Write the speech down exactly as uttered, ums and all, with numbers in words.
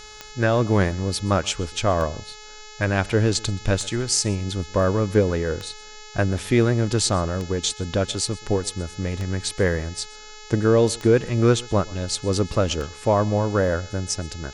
Nell Gwyn was much with Charles, and after his tempestuous scenes with Barbara Villiers, and the feeling of dishonor which the Duchess of Portsmouth made him experience, the girl's good English bluntness was a pleasure far more rare than sentiment.